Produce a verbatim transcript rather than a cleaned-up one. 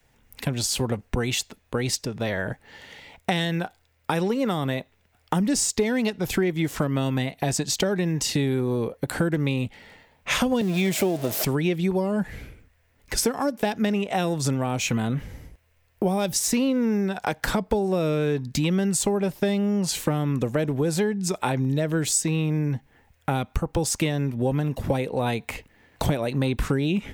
kind of just sort of braced, braced there. And I lean on it. I'm just staring at the three of you for a moment as it's starting to occur to me how unusual the three of you are. Because there aren't that many elves in Rashomon. While I've seen a couple of demon sort of things from the Red Wizards, I've never seen a purple-skinned woman quite like quite like Maypri.